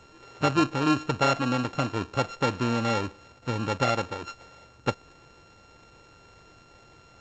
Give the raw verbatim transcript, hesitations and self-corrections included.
Every police department in the country puts their D N A in the database.